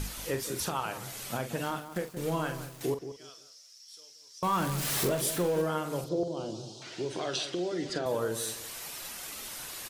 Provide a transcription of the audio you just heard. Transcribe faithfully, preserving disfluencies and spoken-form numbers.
it's a tie. I cannot pick one or the other. So for fun, let's go around the horn with our storytellers